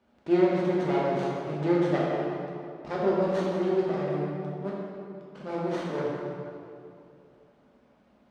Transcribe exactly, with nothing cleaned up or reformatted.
Dear Mister Travis and dear Chuck, Papa wants to be with you. What can I wish for?